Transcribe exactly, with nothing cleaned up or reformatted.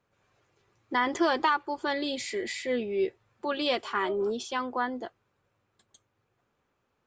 南特大部分历史是与布列塔尼相关的。